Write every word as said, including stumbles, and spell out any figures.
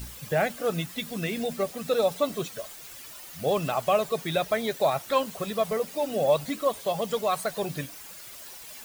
Bank रो नीति को नहीं मु प्रकृत रे असंतुष्ट। मो नाबालक पिला पई एक अकाउंट खोलिबा बेल को मु अधिक सहयोग आशा करूथिली।